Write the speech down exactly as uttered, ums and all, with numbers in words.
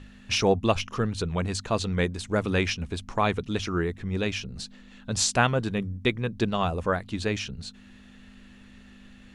Shaw blushed crimson when his cousin made this revelation of his private literary accumulations, and stammered an indignant denial of her accusations.